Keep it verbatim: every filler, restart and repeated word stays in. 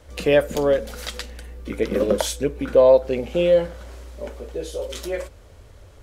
care for it. You got your little Snoopy doll thing here. I'll put this over here.